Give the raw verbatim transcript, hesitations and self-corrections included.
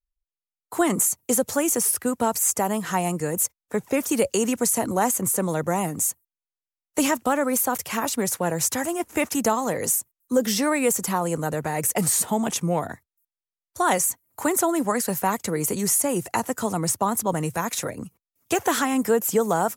Quince is a place to scoop up stunning high-end goods for fifty to eighty percent less than similar brands. They have buttery soft cashmere sweaters starting at fifty dollars, luxurious Italian leather bags, and so much more. Plus, Quince only works with factories that use safe, ethical, and responsible manufacturing. Get the high-end goods you'll love